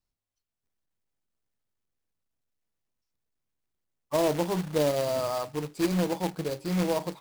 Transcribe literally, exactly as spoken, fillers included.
اه باخد آه، بروتين وباخد كرياتين وباخد